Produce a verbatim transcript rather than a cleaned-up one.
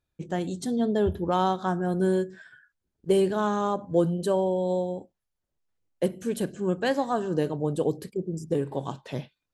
일단 이천 년대로 돌아가면은 내가 먼저 애플 제품을 뺏어가지고 내가 먼저 어떻게든지 낼 것 같아.